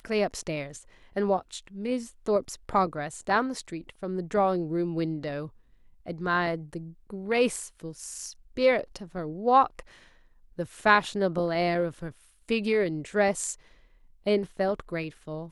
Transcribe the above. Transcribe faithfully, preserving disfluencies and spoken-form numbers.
Clay upstairs and watched Miss Thorpe's progress down the street from the drawing-room window, admired the graceful spirit of her walk, the fashionable air of her figure and dress, and felt grateful